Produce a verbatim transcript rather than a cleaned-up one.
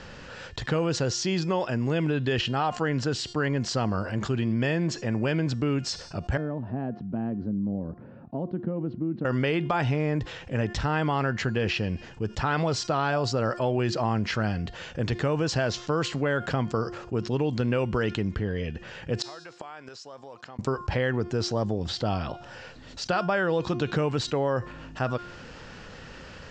Tecovas has seasonal and limited edition offerings this spring and summer, including men's and women's boots, apparel, hats, bags, and more. All Tecovas boots are made by hand in a time-honored tradition with timeless styles that are always on trend. And Tecovas has first wear comfort with little to no break-in period. It's hard to find this level of comfort paired with this level of style. Stop by your local Tecovas store, have a